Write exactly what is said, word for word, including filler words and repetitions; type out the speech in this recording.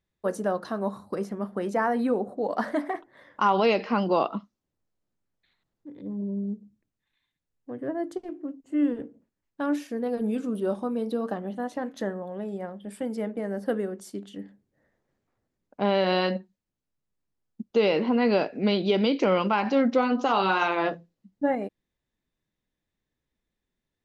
我记得我看过回什么《回家的诱惑》。啊，我也看过。嗯，我觉得这部剧当时那个女主角后面就感觉她像整容了一样，就瞬间变得特别有气质。呃，对，他那个没也没整容吧，就是妆造啊。对，